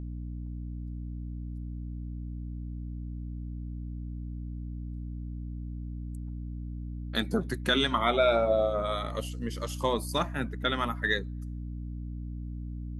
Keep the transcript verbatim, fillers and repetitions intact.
انت بتتكلم على أش... مش اشخاص، صح؟ انت بتتكلم على حاجات.